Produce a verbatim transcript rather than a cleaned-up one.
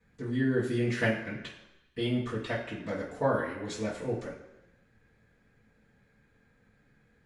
The rear of the entrapment, being protected by the quarry, was left open.